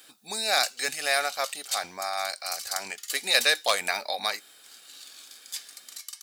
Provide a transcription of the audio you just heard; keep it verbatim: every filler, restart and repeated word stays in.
เมื่อเดือนที่แล้วนะครับที่ผ่านมาทาง Netflix เนี่ยได้ปล่อยหนังออกมา